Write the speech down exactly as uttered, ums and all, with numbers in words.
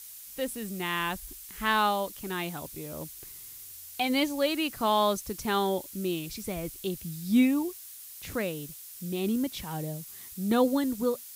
This is Nath. How can I help you? And this lady calls to tell me, she says, if you trade Manny Machado, no one will